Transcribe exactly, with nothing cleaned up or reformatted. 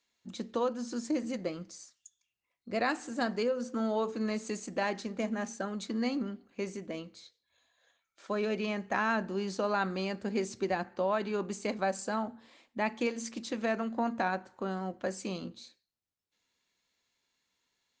de todos os residentes. Graças a Deus, não houve necessidade de internação de nenhum residente. Foi orientado o isolamento respiratório e observação daqueles que tiveram contato com o paciente.